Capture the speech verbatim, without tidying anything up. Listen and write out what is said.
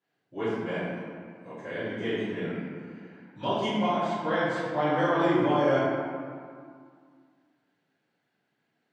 with men, okay, in the gay community. Monkeypox spreads primarily via